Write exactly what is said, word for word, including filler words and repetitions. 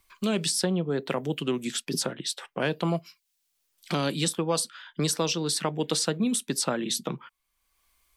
но и обесценивает работу других специалистов. Поэтому если у вас не сложилась работа с одним специалистом,